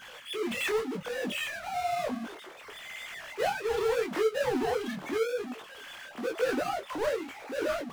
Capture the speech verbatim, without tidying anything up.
So short the fence. Yeah, I don't like good. They're good. But they're not great. They're not